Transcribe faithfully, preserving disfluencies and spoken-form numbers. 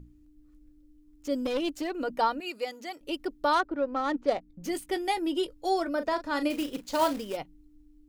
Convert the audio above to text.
चेन्नई च मकामी व्यंजन इक पाक रोमांच ऐ जिस कन्नै मिगी होर मता खाने दी इच्छा होंदी ऐ।